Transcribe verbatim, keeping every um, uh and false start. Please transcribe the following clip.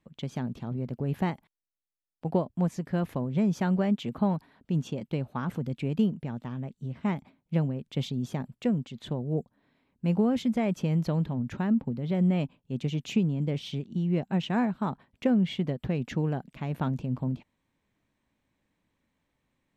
这项条约的规范。不过，莫斯科否认相关指控，并且对华府的决定表达了遗憾，认为这是一项政治错误。美国是在前总统川普的任内，也就是去年的十一月二十二号，正式的退出了开放天空条约。